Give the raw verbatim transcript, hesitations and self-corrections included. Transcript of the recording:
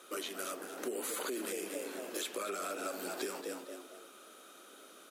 imaginable pour freiner, n'est-ce pas, la, la montée en terre.